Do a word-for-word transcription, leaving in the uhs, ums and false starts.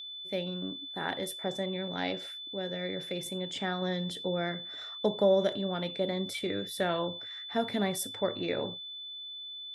thing that is present in your life, whether you're facing a challenge or a goal that you want to get into. So how can I support you?